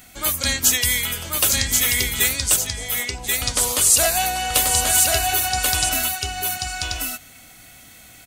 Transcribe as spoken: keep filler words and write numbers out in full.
Uma frente, uma frente, disse, disse você.